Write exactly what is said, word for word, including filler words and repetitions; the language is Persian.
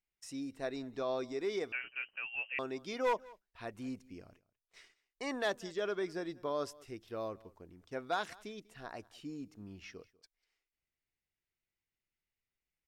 سی ترین دایره وگانگی رو پدید بیاریم. این نتیجه رو بگذارید باز تکرار بکنیم که وقتی تأکید میشد